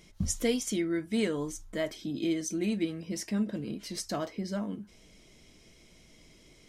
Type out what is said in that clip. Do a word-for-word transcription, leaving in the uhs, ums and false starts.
Stacy reveals that he is leaving his company to start his own.